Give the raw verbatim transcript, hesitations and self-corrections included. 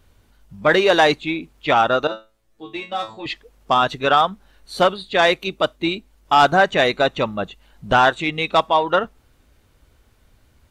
बड़ी इलायची चार अदद, पुदीना खुश्क पांच ग्राम, सब्ज चाय की पत्ती आधा चाय का चम्मच, दालचीनी का पाउडर